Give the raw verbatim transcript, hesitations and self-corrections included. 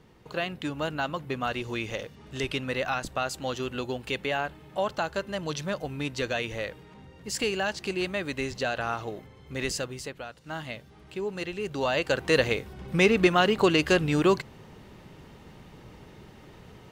Endocrine tumour नामक बीमारी हुई है, लेकिन मेरे आसपास मौजूद लोगों के प्यार और ताकत ने मुझ में उम्मीद जगाई है। इसके इलाज के लिए मैं विदेश जा रहा हूँ। मेरे सभी से प्रार्थना है कि वो मेरे लिए दुआएं करते रहे। मेरी बीमारी को लेकर न्यूरो